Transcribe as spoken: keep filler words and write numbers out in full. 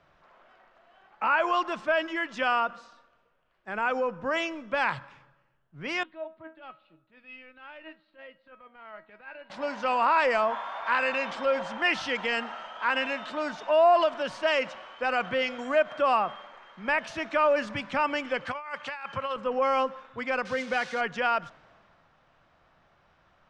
I will defend your jobs, and I will bring back vehicle production to the United States of America. That includes Ohio, and it includes Michigan, and it includes all of the states that are being ripped off. Mexico is becoming the car capital of the world. We got to bring back our jobs.